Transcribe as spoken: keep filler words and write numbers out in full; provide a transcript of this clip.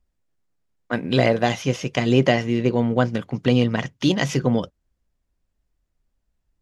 Bueno, la verdad, sí hace caleta, desde como cuando el cumpleaños del Martín, hace como